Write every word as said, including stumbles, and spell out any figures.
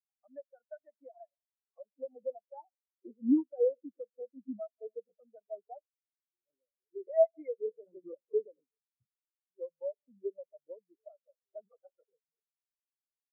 हमने कर्तव्य किया है। और इसलिए मुझे लगता है इस न्यू का एक ही छोटी सी बात करके खत्म करता है सर, एक ही एक जो बहुत ही ये मतलब बहुत गुस्सा आता है, कल पकड़ सकते